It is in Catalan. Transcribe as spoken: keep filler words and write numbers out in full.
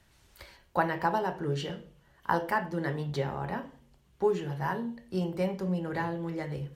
Quan acaba la pluja, al cap d'una mitja hora, pujo a dalt i intento minorar el mullader.